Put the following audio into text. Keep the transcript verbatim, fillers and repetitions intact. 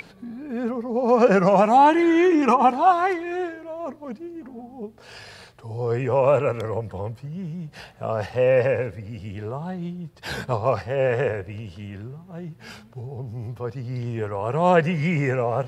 A heavy light, a heavy light, bom ba dee ra ra dee ra